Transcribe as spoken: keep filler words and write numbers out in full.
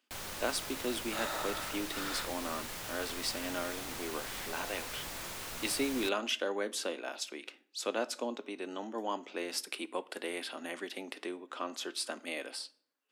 That's because we had quite a few things going on, or as we say in Ireland, we were flat out. You see, we launched our website last week, so that's going to be the number one place to keep up to date on everything to do with concerts that made us.